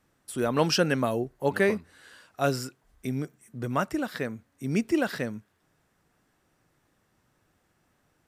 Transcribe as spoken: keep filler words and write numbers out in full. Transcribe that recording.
מסוים, לא משנה מהו, אוקיי? נכון. אז במה תילחם? עם מי תילחם?